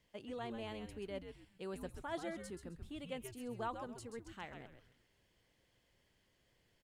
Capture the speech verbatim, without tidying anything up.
Eli Manning tweeted, "It was a pleasure to compete against you. Welcome to retirement."